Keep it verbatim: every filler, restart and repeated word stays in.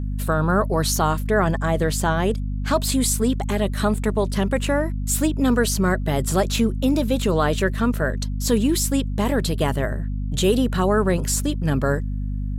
Firmer or softer on either side? Helps you sleep at a comfortable temperature? Sleep Number Smart Beds let you individualize your comfort so you sleep better together. J D Power ranks Sleep Number